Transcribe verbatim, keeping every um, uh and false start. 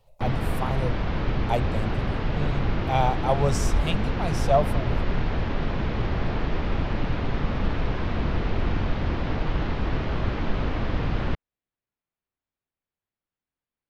a defined identity. Mm. Uh, I was hanging myself on